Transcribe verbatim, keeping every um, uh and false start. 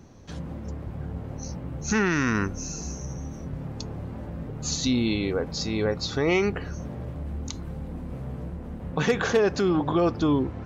Hmm. Let's see, let's see, let's think. We're going to go to